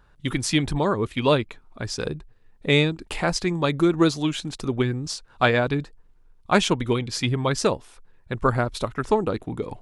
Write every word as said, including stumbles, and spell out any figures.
You can see him tomorrow if you like, I said, and, casting my good resolutions to the winds, I added, I shall be going to see him myself, and perhaps Doctor Thorndyke will go.